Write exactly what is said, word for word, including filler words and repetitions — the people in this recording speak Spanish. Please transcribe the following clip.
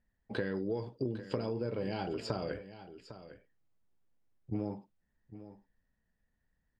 que hubo un fraude real, ¿sabes? Como,